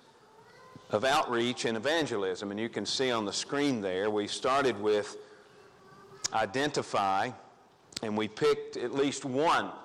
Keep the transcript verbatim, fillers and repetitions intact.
of outreach and evangelism. And you can see on the screen there, we started with identify, and we picked at least one